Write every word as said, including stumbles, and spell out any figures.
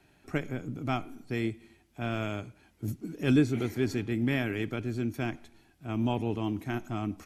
about the uh, Elizabeth visiting Mary, but is in fact uh, modelled on, on